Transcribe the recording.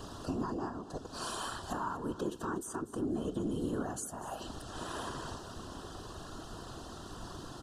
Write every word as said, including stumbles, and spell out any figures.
Okay, not no, but uh, we did find something made in the U S A.